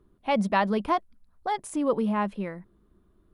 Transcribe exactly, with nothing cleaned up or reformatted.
Heads badly cut. Let's see what we have here.